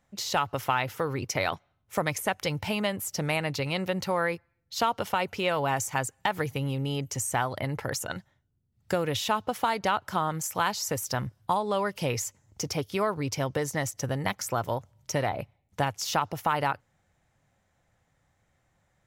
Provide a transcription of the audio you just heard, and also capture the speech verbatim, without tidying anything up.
Shopify for retail. From accepting payments to managing inventory, Shopify P O S has everything you need to sell in person. Go to shopify.com slash system, all lowercase, to take your retail business to the next level today. That's Shopify dot com.